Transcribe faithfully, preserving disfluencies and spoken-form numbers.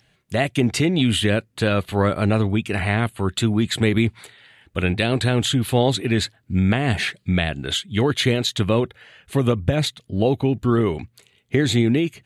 That continues yet uh, for another week and a half or two weeks maybe. But in downtown Sioux Falls, it is Mash Madness, your chance to vote for the best local brew. Here's a unique